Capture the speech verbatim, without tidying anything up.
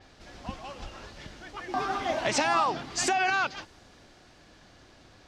It's hell! Seven up!